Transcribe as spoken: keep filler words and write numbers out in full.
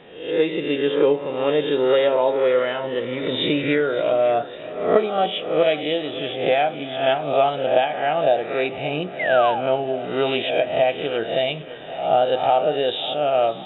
Basically just go from one edge of the layout all the way around, and you can see here uh, pretty much what I did is just dab these mountains on in the background out of gray paint, uh, no really spectacular thing. Uh, the top of this uh,